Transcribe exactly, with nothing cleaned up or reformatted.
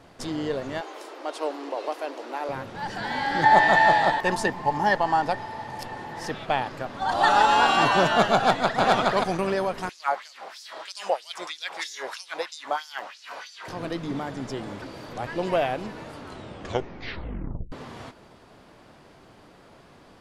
จีอะไรเงี้ยมาชมบอกว่าแฟนผมน่ารักเต็มสิบผมให้ประมาณสักสิบแปดครับก็คงต้องเรียกว่าคลั่งรักก็ต้องบอกว่าจริงๆแล้วคือเข้ากันได้ดีมากเข้ากันได้ดีมากจริงๆลงแหวน